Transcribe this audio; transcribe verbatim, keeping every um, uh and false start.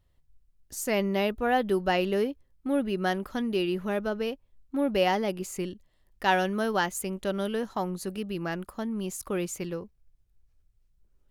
চেন্নাইৰ পৰা ডুবাইলৈ মোৰ বিমানখন দেৰি হোৱাৰ বাবে মোৰ বেয়া লাগিছিল কাৰণ মই ৱাশ্বিংটনলৈ সংযোগী বিমানখন মিছ কৰিছিলোঁ।